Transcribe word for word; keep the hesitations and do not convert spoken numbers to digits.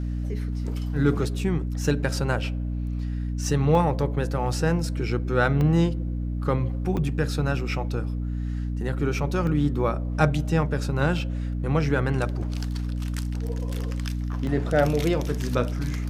C'est foutu. Le costume, c'est le personnage. C'est moi, en tant que metteur en scène, ce que je peux amener comme peau du personnage au chanteur. C'est-à-dire que le chanteur, lui, il doit habiter un personnage, mais moi, je lui amène la peau. Il est prêt à mourir, en fait, il se bat plus.